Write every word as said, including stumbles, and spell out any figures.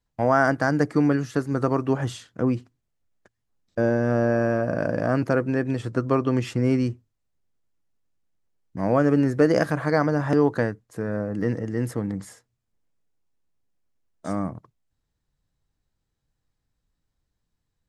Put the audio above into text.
هو انت عندك يوم ملوش لازمة ده برضو وحش قوي. آه عنتر ابن ابن شداد برضو مش هنيدي. ما هو انا بالنسبة لي اخر حاجة عملها حلوة كانت آه الإن- الانس والنمس. اه